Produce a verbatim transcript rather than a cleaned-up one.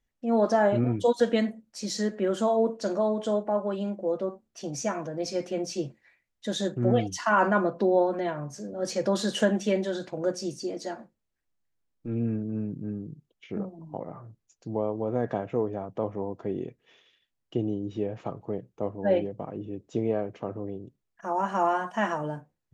因为我在欧嗯洲这边，其实比如说欧整个欧洲，包括英国都挺像的，那些天气就是不会嗯差那么多那样子，而且都是春天，就是同个季节这样。嗯嗯嗯，是，嗯，好呀，我我再感受一下，到时候可以给你一些反馈，到时候也对，把一些经验传授给你。好啊，好啊，太好了。